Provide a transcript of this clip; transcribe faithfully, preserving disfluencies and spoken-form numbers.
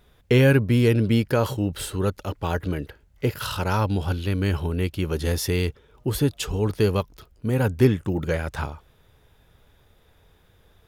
Year be N be کا خوبصورت apartment ایک خراب محلے میں ہونے کی وجہ سے اسے چھوڑتے وقت میرا دل ٹوٹ گیا تھا۔